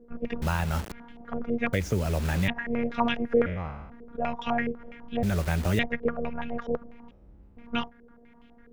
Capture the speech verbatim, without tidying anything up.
ถึงบ้านเนาะไปสู่อารมณ์นั้นเนี่ยเข้ามาที่คุกแล้วค่อยเล่นอารมณ์นั้นเพราะอยากจะเก็บอารมณ์นั้นในคุกเนาะ